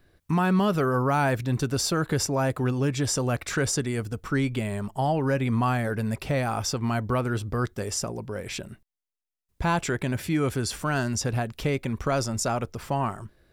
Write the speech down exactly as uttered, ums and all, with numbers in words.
My mother arrived into the circus-like religious electricity of the pregame already mired in the chaos of my brother's birthday celebration. Patrick and a few of his friends had had cake and presents out at the farm.